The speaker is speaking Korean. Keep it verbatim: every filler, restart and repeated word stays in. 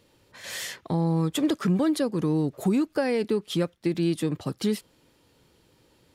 어, 좀 더 근본적으로 고유가에도 기업들이 좀 버틸